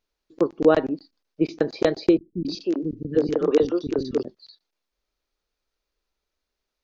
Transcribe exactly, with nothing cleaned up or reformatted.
portuaris, distanciant-se així dels genovesos i els seus aliats.